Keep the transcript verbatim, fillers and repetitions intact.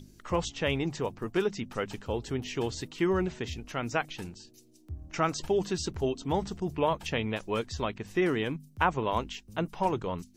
cross-chain interoperability protocol to ensure secure and efficient transactions. Transporter supports multiple blockchain networks like Ethereum, Avalanche, and Polygon,